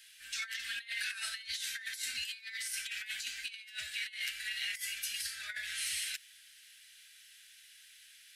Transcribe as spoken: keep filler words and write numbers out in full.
Georgia Gwinnett College for two years to get my G P A up, get a good S A T score.